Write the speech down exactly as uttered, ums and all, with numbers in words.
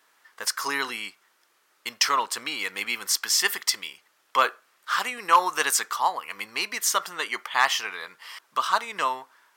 that's clearly internal to me and maybe even specific to me. But how do you know that it's a calling? I mean, maybe it's something that you're passionate in, but how do you know